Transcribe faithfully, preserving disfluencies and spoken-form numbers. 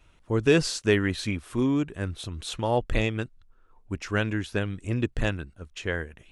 For this they receive food and some small payment, which renders them independent of charity.